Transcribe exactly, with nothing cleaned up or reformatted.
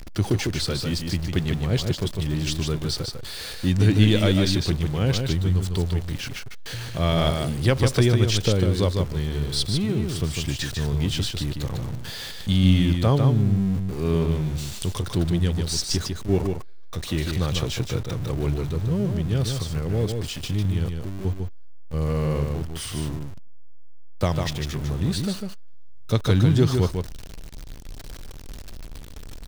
Ты хочешь писать, если ты не понимаешь, ты просто не лезешь туда писать. И, и, а если понимаешь, то именно в том и пишешь. А, я, я постоянно читаю западные СМИ, в том числе технологические, там, и там, э, ну, как-то у меня вот с тех пор, как я их начал читать там довольно давно, у меня сформировалось впечатление о э, вот, тамошних журналистах, как о людях,